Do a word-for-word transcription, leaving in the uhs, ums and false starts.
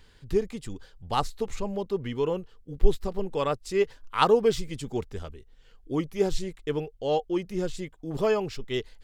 যুদ্ধের কিছু বাস্তবসম্মত বিবরণ উপস্থাপন করার চেয়ে আরও বেশি কিছু করতে হবে। ঐতিহাসিক এবং অঐতিহাসিক উভয় অংশকে